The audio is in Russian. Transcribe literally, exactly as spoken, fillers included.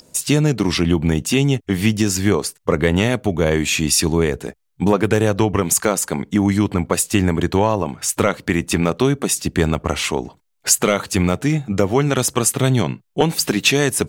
Стены дружелюбной тени в виде звезд, прогоняя пугающие силуэты. Благодаря добрым сказкам и уютным постельным ритуалам страх перед темнотой постепенно прошел. Страх темноты довольно распространен. Он встречается